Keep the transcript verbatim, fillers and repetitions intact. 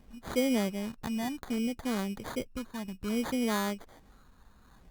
Stir over and then turn the pan to sit before the blazing logs.